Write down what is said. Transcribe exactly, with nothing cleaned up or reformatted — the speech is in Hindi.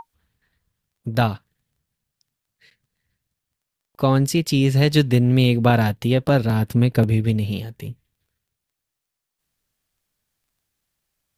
दा। कौन सी चीज़ है जो दिन में एक बार आती है पर रात में कभी भी नहीं आती?